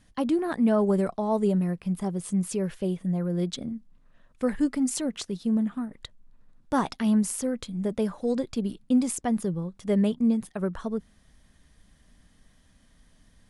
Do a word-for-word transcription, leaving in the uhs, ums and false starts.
I do not know whether all the Americans have a sincere faith in their religion, for who can search the human heart? But I am certain that they hold it to be indispensable to the maintenance of republic.